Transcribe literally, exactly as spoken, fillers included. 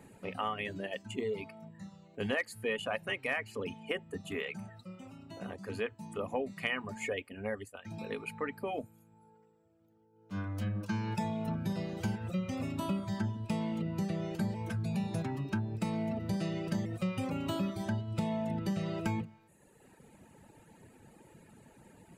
the eye in that jig. The next fish, I think, actually hit the jig because uh, it the whole camera shaking and everything, but it was pretty cool.